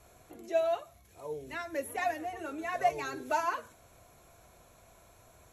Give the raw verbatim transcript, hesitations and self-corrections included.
Jo. Oh. Now me say me no me abe yan ba.